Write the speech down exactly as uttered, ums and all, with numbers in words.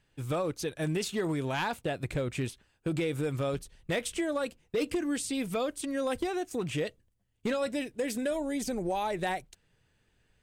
votes, and, and this year we laughed at the coaches who gave them votes. Next year, like, they could receive votes, and you're like, yeah, that's legit. You know, like, there, there's no reason why that